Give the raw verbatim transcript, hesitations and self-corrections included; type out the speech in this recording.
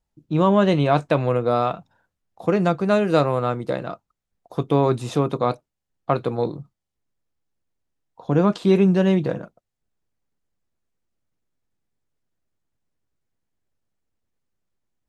今までにあったものが、これなくなるだろうな、みたいなこと、事象とかあ、あると思う。これは消えるんだね、みたいな。